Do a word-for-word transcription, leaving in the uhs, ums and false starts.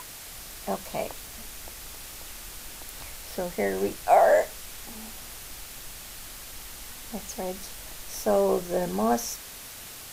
Okay. So here we are. That's right. So the most